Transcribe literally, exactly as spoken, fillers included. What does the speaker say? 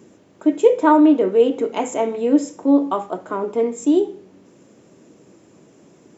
could you tell me the way to S M U School of Accountancy